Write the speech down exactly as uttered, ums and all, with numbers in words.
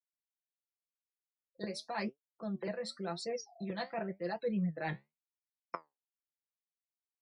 L'espai conté rescloses i una carretera perimetral.